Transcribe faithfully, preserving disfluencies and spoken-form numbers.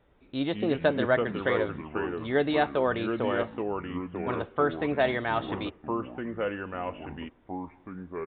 You just you need just to set the record straight of you're the authority you're source. The authority One of the first things out of your mouth should be. First things out of your mouth should be. First things out